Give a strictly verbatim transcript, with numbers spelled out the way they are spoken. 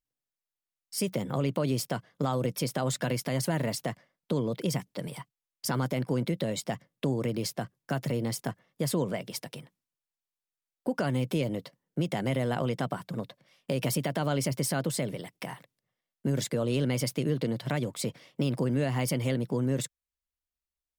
Siten oli pojista, Lauritsista, Oskarista ja Sverrestä tullut isättömiä, samaten kuin tytöistä, Tuuridista, Katriinasta ja Sulveegistakin. Kukaan ei tiennyt, mitä merellä oli tapahtunut, eikä sitä tavallisesti saatu selvillekään. Myrsky oli ilmeisesti yltynyt rajuksi, niin kuin myöhäisen helmikuun myrsky.